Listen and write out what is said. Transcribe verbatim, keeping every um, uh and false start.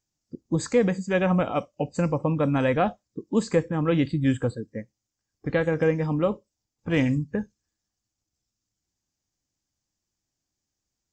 तो उसके बेसिस पे अगर हमें ऑप्शन परफॉर्म करना रहेगा तो उस केस में हम लोग ये चीज़ यूज कर सकते हैं। तो क्या कर करेंगे हम लोग, प्रिंट